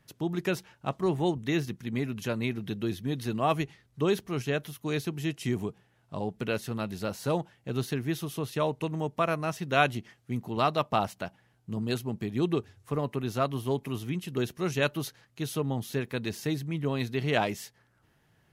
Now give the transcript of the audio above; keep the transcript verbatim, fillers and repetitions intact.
Públicas aprovou desde primeiro de janeiro de dois mil e dezenove dois projetos com esse objetivo. A operacionalização é do Serviço Social Autônomo Paraná Cidade, vinculado à pasta. No mesmo período, foram autorizados outros vinte e dois projetos que somam cerca de seis milhões de reais.